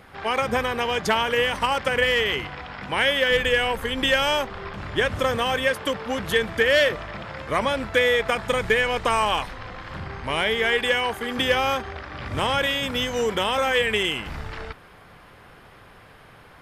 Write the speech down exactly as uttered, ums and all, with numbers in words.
परधन नवजाले हातरे my idea of India यत्र नार्यस्तु पूज्यन्ते रमन्ते तत्र देवता माय आइडिया ऑफ इंडिया नारी नीवु नारायणी।